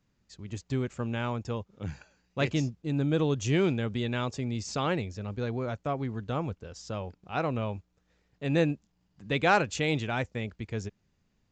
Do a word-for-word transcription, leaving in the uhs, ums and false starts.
So we just do it from now until, like in, in the middle of June, they'll be announcing these signings, and I'll be like, well, I thought we were done with this. So I don't know. And then they got to change it, I think, because it,